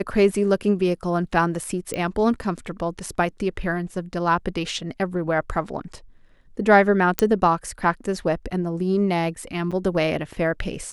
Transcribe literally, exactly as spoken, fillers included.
the crazy-looking vehicle and found the seats ample and comfortable despite the appearance of dilapidation everywhere prevalent. The driver mounted the box, cracked his whip, and the lean nags ambled away at a fair pace,